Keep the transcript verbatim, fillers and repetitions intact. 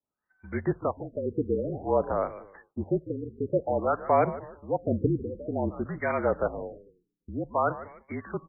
British शासनकाल के दौरान हुआ था। इसे चंद्रशेखर आजाद पार्क या कंपनी पार्क के नाम से भी जाना जाता है। यह पार्क एक सौ